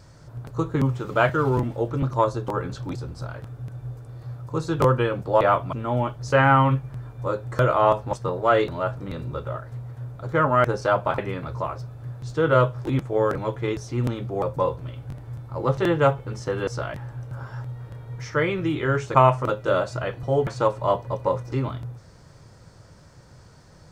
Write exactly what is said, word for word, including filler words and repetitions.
I quickly moved to the back of the room, opened the closet door, and squeezed inside. Closed the door didn't block out much no sound, but cut off most of the light and left me in the dark. I couldn't ride this out by hiding in the closet. Stood up, leaned forward, and located the ceiling board above me. I lifted it up and set it aside. Restraining the urge to cough from the dust, I pulled myself up above the ceiling.